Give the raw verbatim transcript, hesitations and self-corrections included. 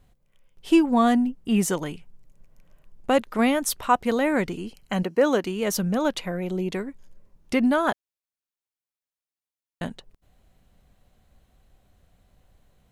He won easily. But Grant's popularity and ability as a military leader did not.